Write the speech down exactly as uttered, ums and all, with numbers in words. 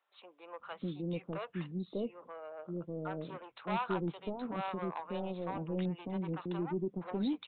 C'est une démocratie, une démocratie du peuple, du peuple sur, euh, sur euh, un territoire, un territoire, un territoire en réunissant donc les deux départements.